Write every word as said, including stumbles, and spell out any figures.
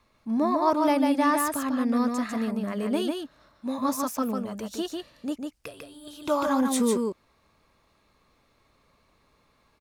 म अरूलाई निराश पार्न नचाहने हुनाले नै म असफल हुनदेखि निकै डराउँछु।